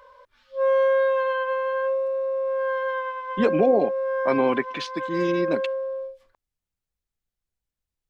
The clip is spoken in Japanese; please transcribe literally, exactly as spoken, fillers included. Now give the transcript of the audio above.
いや、もう、あの、歴史的な